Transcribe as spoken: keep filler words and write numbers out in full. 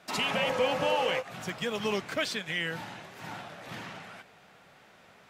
Teammate Boo booing. To get a little cushion here.